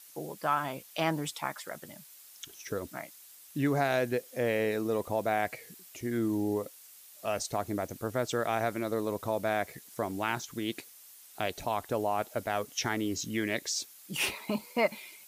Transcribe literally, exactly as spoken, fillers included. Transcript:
will die, and there's tax revenue. It's true. Right. You had a little callback to us talking about the professor. I have another little callback from last week. I talked a lot about Chinese eunuchs.